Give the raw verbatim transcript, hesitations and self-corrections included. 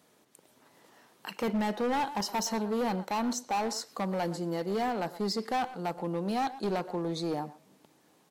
Aquest mètode es fa servir en camps tals com l'enginyeria, la física, l'economia i l'ecologia.